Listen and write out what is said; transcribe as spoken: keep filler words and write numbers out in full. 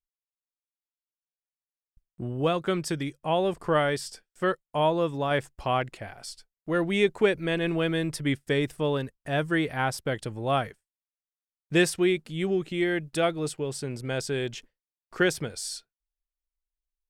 Welcome to the All of Christ for All of Life podcast, where we equip men and women to be faithful in every aspect of life. This week, you will hear Douglas Wilson's message, Christmas.